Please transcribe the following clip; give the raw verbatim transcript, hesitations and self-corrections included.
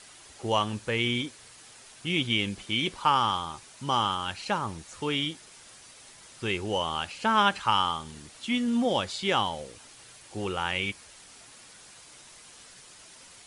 广悲，欲饮琵琶马上催。醉卧沙场君莫笑，古来